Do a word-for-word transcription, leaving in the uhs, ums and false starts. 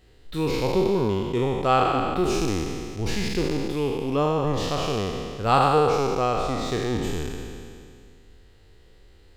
শতকর্ণী এবং তার উত্তরসূরি বশিষ্ঠ পুত্র পুলাহাভীর শাসনে রাজবংশ তার শীর্ষে পৌঁছয়।